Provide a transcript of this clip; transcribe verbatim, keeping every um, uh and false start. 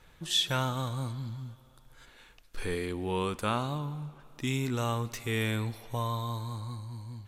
想陪我到地老天荒。